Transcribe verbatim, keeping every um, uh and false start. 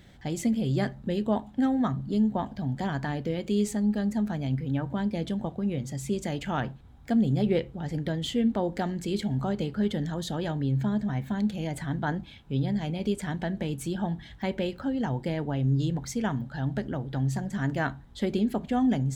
喺星期一，美國、歐盟、英國同加拿大對一啲新疆侵犯人權有關嘅中國官員實施制裁。今年一月，華盛頓宣布禁止從該地區進口所有棉花同埋番茄嘅產品，原因係呢啲產品被指控係被拘留嘅維吾爾穆斯林強迫勞動生產㗎。瑞典服裝零